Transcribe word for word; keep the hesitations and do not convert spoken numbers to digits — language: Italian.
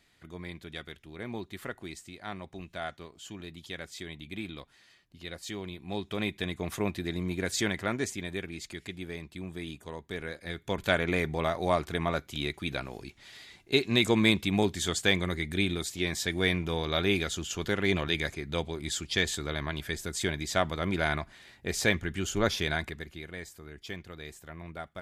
argomento di apertura, e molti fra questi hanno puntato sulle dichiarazioni di Grillo, dichiarazioni molto nette nei confronti dell'immigrazione clandestina e del rischio che diventi un veicolo per eh, portare l'Ebola o altre malattie qui da noi. E nei commenti molti sostengono che Grillo stia inseguendo la Lega sul suo terreno, Lega che dopo il successo delle manifestazioni di sabato a Milano è sempre più sulla scena, anche perché il resto del centrodestra non dà